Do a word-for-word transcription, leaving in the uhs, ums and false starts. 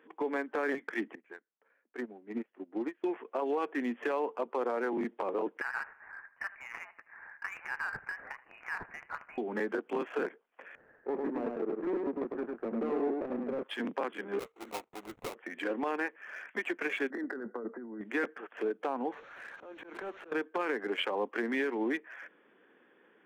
Коментари и критике. Примul ministru Борисов a luat inițial apărarea lui Pavel unei deplasări. Și în paginile unor publicații germane, vicepreședintele partidului Gerd Tsvetanov a încercat să repare greșeala premierului